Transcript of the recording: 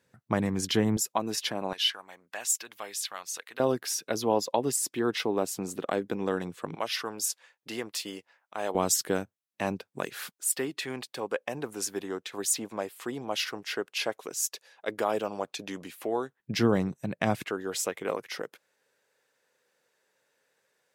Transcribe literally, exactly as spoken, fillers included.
My name is James. On this channel, I share my best advice around psychedelics, as well as all the spiritual lessons that I've been learning from mushrooms, D M T, ayahuasca, and life. Stay tuned till the end of this video to receive my free mushroom trip checklist, a guide on what to do before, during, and after your psychedelic trip.